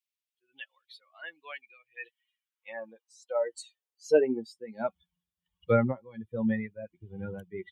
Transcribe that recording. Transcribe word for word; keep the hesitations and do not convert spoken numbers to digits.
to the network. So I'm going to go ahead and start setting this thing up, but I'm not going to film any of that because I know that'd be